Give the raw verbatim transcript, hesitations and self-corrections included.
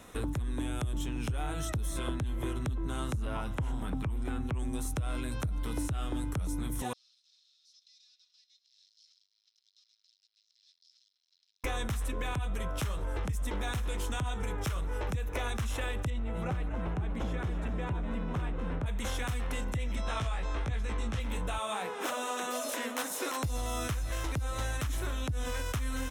Детка, мне очень жаль, что все не вернуть назад. Мы друг для друга стали, как тот самый красный флаг. Я без тебя обречен, без тебя точно обречен. Детка, обещаю тебе не врать, обещаю тебя обнимать, обещаю тебе деньги давать, каждый день деньги давай.